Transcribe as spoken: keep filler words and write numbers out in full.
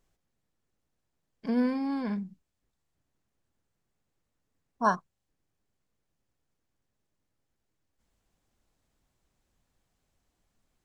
อืมค่ะ